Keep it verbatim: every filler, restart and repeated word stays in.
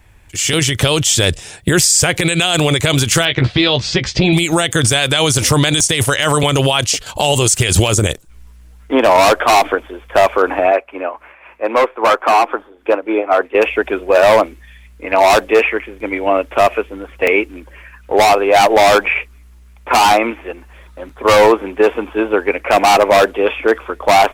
Just shows you, Coach, that you're second to none when it comes to track and field. sixteen meet records. That, that was a tremendous day for everyone to watch all those kids, wasn't it? You know, our conference is tougher than heck, you know, and most of our conference is going to be in our district as well. And, you know, our district is going to be one of the toughest in the state, and a lot of the at-large times and, and throws and distances are going to come out of our district for Class